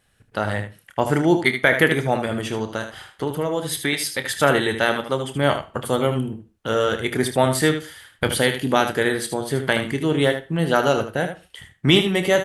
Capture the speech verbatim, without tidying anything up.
ता है और फिर वो एक पैकेट के फॉर्म में हमें शो होता है, तो थोड़ा बहुत स्पेस एक्स्ट्रा ले लेता है। मतलब उसमें तो अगर हम अ, एक रिस्पॉन्सिव वेबसाइट की बात करें, रिस्पॉन्सिव टाइम की, तो रिएक्ट में ज़्यादा लगता है। मीन में क्या